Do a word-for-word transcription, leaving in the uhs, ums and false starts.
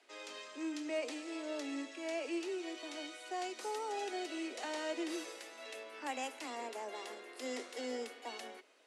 運命を受け入れた最高のリアル。これからはずっと